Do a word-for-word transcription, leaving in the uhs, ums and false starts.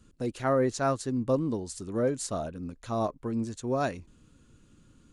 They carry it out in bundles to the roadside and the cart brings it away.